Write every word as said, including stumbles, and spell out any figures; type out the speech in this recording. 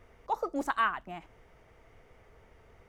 ก็คือกูสะอาดไง